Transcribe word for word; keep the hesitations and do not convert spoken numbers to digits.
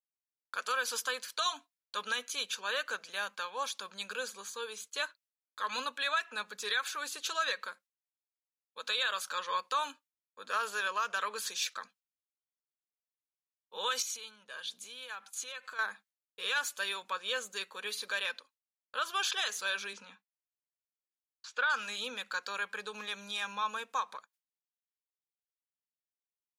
которое состоит в том, чтобы найти человека для того, чтобы не грызла совесть тех, кому наплевать на потерявшегося человека. Вот и я расскажу о том, куда завела дорога сыщика. Осень, дожди, аптека, и я стою у подъезда и курю сигарету, размышляя о своей жизни. Странное имя, которое придумали мне мама и папа.